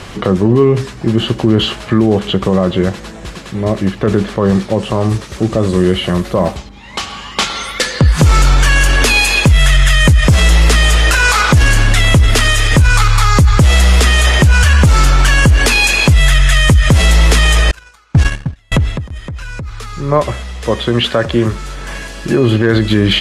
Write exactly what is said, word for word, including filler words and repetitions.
Google i wyszukujesz fluo w czekoladzie. No i wtedy twoim oczom ukazuje się to. No, po czymś takim już wiesz gdzieś